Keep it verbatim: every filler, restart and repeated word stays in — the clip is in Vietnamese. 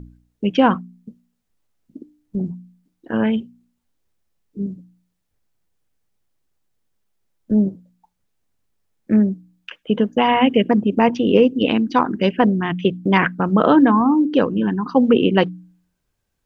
Được chưa? Ừ. Đây. Ừ. Ừ. Ừ. Thì thực ra ấy, cái phần thịt ba chỉ ấy thì em chọn cái phần mà thịt nạc và mỡ nó kiểu như là nó không bị lệch